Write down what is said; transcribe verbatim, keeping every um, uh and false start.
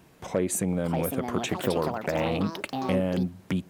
placing them placing with a particular, particular bank, bank and, and be